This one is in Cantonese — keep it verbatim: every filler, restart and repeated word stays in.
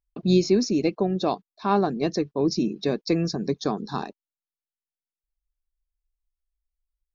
十二小時的工作，他能一直保持著精神的狀態